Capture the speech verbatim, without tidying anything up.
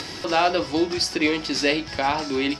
Rodada, voo do estreante Zé Ricardo, ele